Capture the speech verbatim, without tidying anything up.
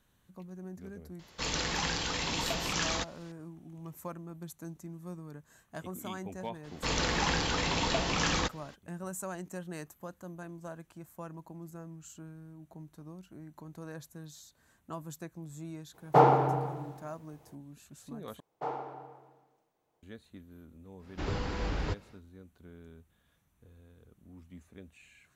é completamente gratuito. Isso será uh, uma forma bastante inovadora. Em relação à internet, claro, em relação à internet, pode também mudar aqui a forma como usamos uh, o computador, e com todas estas novas tecnologias, que o tablet, os, os Sim, eu acho que a urgência de não haver diferenças entre uh, os diferentes